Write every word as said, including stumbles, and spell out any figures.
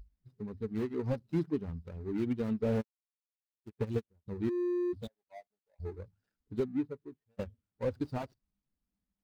तो मतलब ये कि हर चीज को जानता है, वो ये भी जानता है कि पहले क्या होगा, बाद में क्या होगा। तो जब ये सब कुछ है और इसके साथ